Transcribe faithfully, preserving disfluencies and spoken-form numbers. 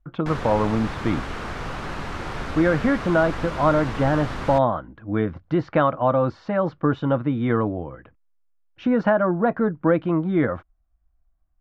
to the following speech. We are here tonight to honor Janice Bond with Discount Auto's Salesperson of the Year Award. She has had a record-breaking year.